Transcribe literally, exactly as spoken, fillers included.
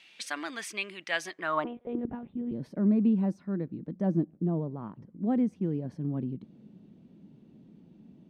For someone listening who doesn't know anything about Helios, or maybe has heard of you but doesn't know a lot, what is Helios and what do you do?